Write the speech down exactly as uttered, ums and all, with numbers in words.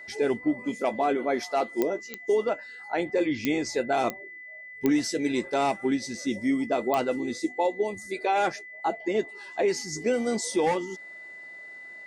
Ministério Público do Trabalho vai estar atuante e toda a inteligência da Polícia Militar, Polícia Civil e da Guarda Municipal vão ficar atentos a esses gananciosos.